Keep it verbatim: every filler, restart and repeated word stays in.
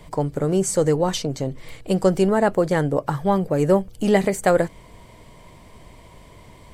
compromiso de Washington en continuar apoyando a Juan Guaidó y la restauración